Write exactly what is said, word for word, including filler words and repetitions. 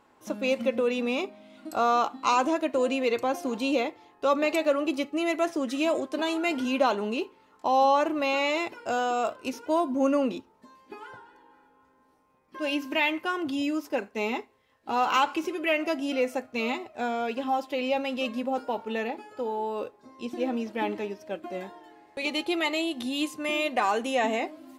सफ़ेद कटोरी में आधा कटोरी मेरे पास सूजी है। तो अब मैं क्या करूँगी, जितनी मेरे पास सूजी है उतना ही मैं घी डालूँगी और मैं आ, इसको भूनूंगी। तो इस ब्रांड का हम घी यूज़ करते हैं, आ, आप किसी भी ब्रांड का घी ले सकते हैं। यहाँ ऑस्ट्रेलिया में ये घी बहुत पॉपुलर है तो इसलिए हम इस ब्रांड का यूज़ करते हैं। तो ये देखिए मैंने ये घी इसमें डाल दिया है